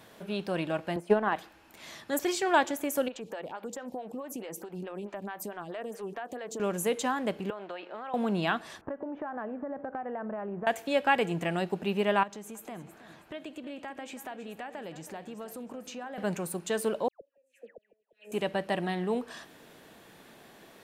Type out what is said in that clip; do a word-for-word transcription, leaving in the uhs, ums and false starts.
viitorilor pensionari. În sprijinul acestei solicitări, aducem concluziile studiilor internaționale, rezultatele celor zece ani de pilon doi în România, precum și analizele pe care le-am realizat fiecare dintre noi cu privire la acest sistem. Predictibilitatea și stabilitatea legislativă sunt cruciale pentru succesul oricărei pe termen lung